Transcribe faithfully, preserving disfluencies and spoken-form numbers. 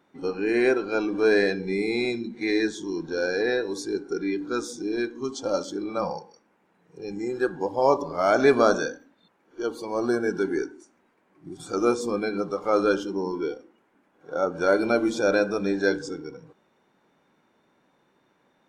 बगैर ग़ल्बे नींद के सो जाए उसे तरीक़त से कुछ हासिल ना होगा। नींद जब बहुत गालिब आ जाए कि अब संभाले नहीं तबीयत, सदा सोने का तकाजा शुरू हो गया, आप जागना भी चाह रहे हैं तो नहीं जाग सक रहे।